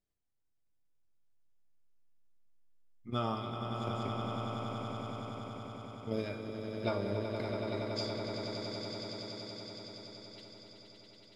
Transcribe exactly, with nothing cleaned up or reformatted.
No, voy a la buscar.